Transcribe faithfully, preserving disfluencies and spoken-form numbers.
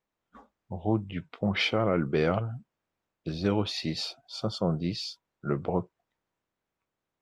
Route du Pont Charles Alberle, zéro six, cinq cent dix Le Broc